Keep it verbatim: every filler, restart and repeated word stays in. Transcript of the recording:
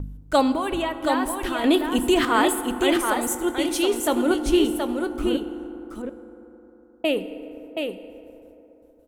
कंबोडियाचा स्थानिक इतिहास आणि संस्कृतीची समृद्धी समृद्धी